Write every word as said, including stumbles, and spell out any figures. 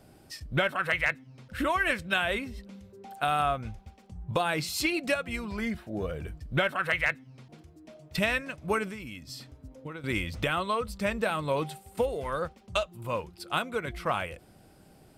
That's what I said. Shortest Night um, by C W Leafwood. That's what I said. ten, what are these? What are these? Downloads, ten downloads, four upvotes. I'm going to try it.